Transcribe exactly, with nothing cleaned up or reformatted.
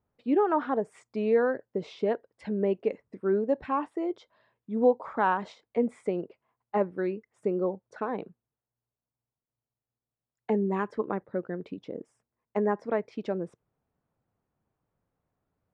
If you don't know how to steer the ship to make it through the passage, you will crash and sink every single time. And that's what my program teaches. And that's what I teach on this